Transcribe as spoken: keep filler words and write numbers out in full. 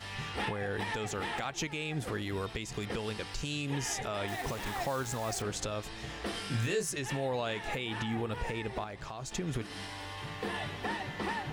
where those are gacha games where you are basically building up teams, uh, you're collecting cards and all that sort of stuff. This is more like, hey, do you want to pay to buy costumes? Which